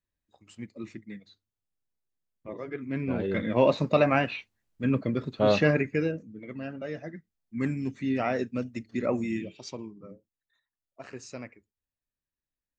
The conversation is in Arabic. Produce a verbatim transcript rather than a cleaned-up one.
خمسمية ألف جنيه مثلا. فالراجل منه ايوه. كان هو أصلا طالع معاش، منه كان بياخد فلوس اه. شهري كده من غير ما يعمل أي حاجة، ومنه في عائد مادي كبير قوي حصل آخر السنة كده.